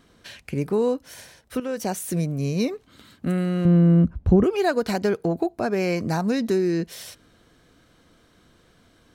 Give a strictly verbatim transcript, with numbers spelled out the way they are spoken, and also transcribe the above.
그리고 블루자스민님, 음, 보름이라고 다들 오곡밥에 나물들